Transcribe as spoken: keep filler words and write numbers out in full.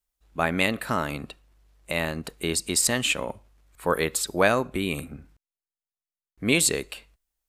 by mankind and is essential for its well-being. Music